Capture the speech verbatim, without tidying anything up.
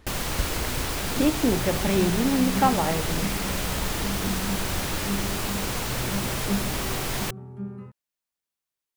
Песенка про Ирину Николаевну.